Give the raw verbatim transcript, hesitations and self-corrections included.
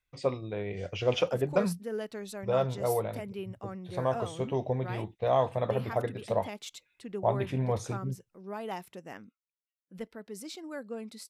مسلسل أشغال شقة Of course, جدًا، the letters are ده not من just الأول يعني standing on كنت their سامع own, قصته كوميدي right? وبتاع، فأنا They باحب have الحاجات to دي be بصراحة، attached to the وعندِك word في that الممثلين comes right after them. The preposition we're going to